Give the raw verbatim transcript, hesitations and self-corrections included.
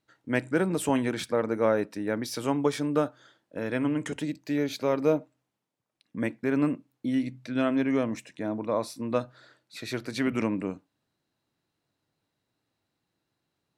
McLaren da son yarışlarda gayet iyi. Yani biz sezon başında e, Renault'un kötü gittiği yarışlarda McLaren'ın iyi gittiği dönemleri görmüştük. Yani burada aslında şaşırtıcı bir durumdu.